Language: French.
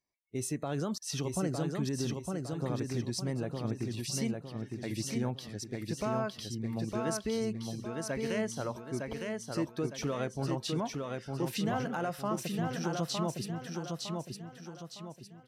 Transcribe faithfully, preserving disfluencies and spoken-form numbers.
Et c'est par exemple, si je reprends l'exemple que j'ai donné, je reprends l'exemple avec les deux semaines là qui ont été difficiles, avec des clients qui respectent pas, qui manquent de respect, qui manquent de respect, s'agressent alors que s'agressent, alors toi tu leur réponds gentiment. Au final, à la fin, au final, toujours gentiment, toujours gentiment, toujours gentiment, toujours gentiment.